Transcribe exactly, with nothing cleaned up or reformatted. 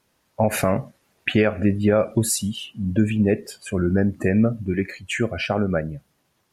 Enfin, Pierre dédia aussi une devinette sur le même thème de l'écriture à Charlemagne.